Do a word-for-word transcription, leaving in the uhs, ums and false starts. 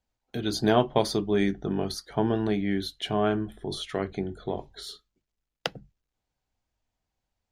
It is now possibly the most commonly used chime for striking clocks.